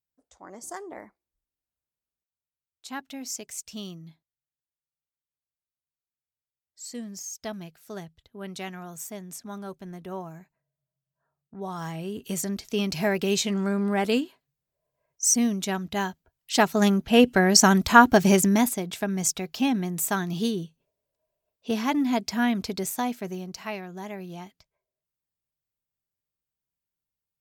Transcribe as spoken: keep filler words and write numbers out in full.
torn asunder. Chapter sixteen. Soon's stomach flipped when General Sin swung open the door. "Why isn't the interrogation room ready?" Soon jumped up, shuffling papers on top of his message from Mister Kim in Sanhee. He hadn't had time to decipher the entire letter yet.